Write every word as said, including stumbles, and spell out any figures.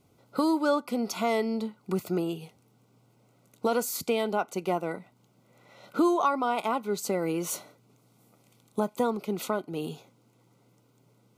Who will contend with me? Let us stand up together. Who are my adversaries? Let them confront me.